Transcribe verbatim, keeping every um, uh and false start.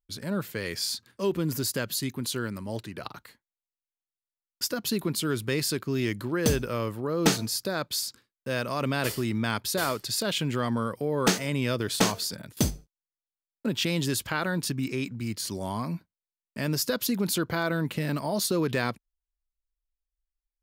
interface opens the step sequencer in the multi-dock. Step sequencer is basically a grid of rows and steps that automatically maps out to Session Drummer or any other soft synth. I'm going to change this pattern to be eight beats long, and the step sequencer pattern can also adapt